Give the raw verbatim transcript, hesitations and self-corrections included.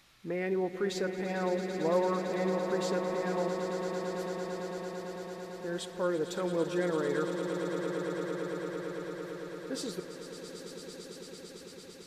Manual preset panel, lower manual preset panel. Here's part of the tone wheel generator. This is the